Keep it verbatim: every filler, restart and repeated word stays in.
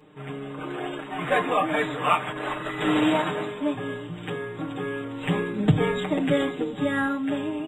比赛就要开始了。